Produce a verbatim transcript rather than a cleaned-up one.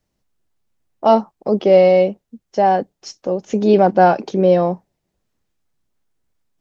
あ、オッケー。じゃあ、ちょっと次また決めよう。